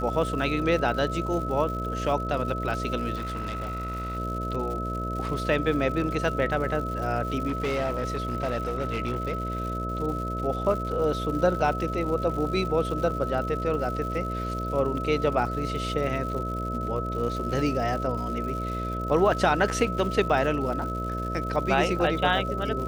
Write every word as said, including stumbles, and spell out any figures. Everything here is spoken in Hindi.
बहुत सुना है, क्योंकि मेरे दादाजी को बहुत शौक था मतलब क्लासिकल म्यूज़िक सुनने का। तो उस टाइम पे मैं भी उनके साथ बैठा बैठा टीवी पे या वैसे सुनता रहता था रेडियो पे। तो बहुत सुंदर गाते थे वो, तब वो भी बहुत सुंदर बजाते थे और गाते थे। और उनके जब आखिरी शिष्य हैं तो बहुत सुंदर ही गाया था उन्होंने भी। और वो अचानक से एकदम से वायरल हुआ ना, कभी किसी को नहीं पता था। मतलब